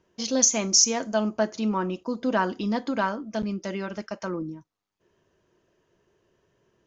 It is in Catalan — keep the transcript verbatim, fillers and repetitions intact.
És l'essència del patrimoni cultural i natural de l'interior de Catalunya.